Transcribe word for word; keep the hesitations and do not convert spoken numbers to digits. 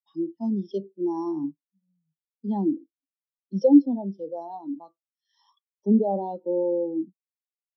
방편이겠구나. 그냥 이전처럼 제가 막 분별하고